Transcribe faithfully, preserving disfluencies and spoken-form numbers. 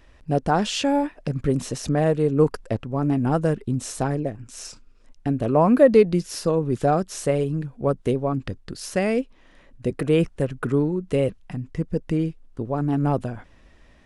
Natasha and Princess Mary looked at one another in silence, and the longer they did so without saying what they wanted to say, the greater grew their antipathy to one another.